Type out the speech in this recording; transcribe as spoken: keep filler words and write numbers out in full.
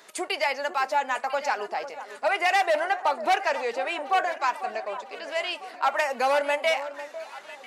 છૂટી જાય છે અને પાછા નાટકો ચાલુ થાય છે. હવે જ્યારે બહેનોને પગભર કરવી હોય છે, હવે ઇમ્પોર્ટન્ટ પાર્ટ તમને કહું છું, ઇટ ઇઝ વેરી, આપણે ગવર્મેન્ટે